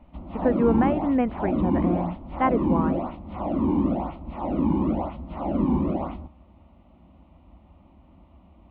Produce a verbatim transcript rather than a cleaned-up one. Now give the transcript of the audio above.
Because you were made and meant for each other, Anne. That is why.